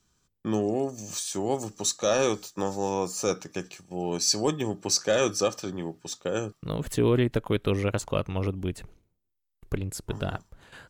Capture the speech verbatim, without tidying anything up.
Ну, все, выпускают, но это как его сегодня выпускают, завтра не выпускают. Ну, в теории такой тоже расклад может быть. В принципе, да.